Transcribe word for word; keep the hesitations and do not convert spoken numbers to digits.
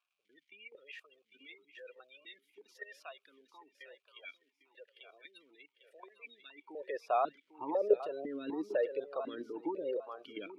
द्वितीय विश्व युद्ध में जर्मनी ने फिर से साइकिलों का उपयोग किया, जबकि अंग्रेजों ने फोल्डिंग बाइकों के साथ हवा में चलने वाली साइकिल कमांडो को नियुक्त किया।